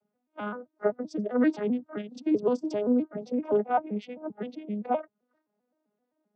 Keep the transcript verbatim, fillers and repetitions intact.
Uh, references every time you print, space most of the time when you print it, color copy, shape, or print it in color.